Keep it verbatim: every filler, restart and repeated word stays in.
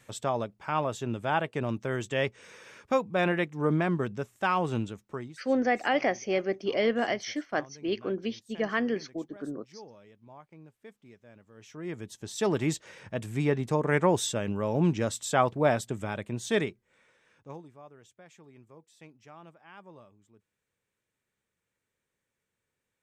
Apostolic Palace in the Vatican on Thursday, Pope Benedict remembered the thousands of priests. Schon seit alters her wird die Elbe als Schifffahrtsweg und wichtige Handelsroute genutzt. Marking the fiftieth anniversary of its facilities at Via di Torre Rossa in Rome, just southwest of Vatican City. The Holy Father especially invoked Saint John of Avila, whose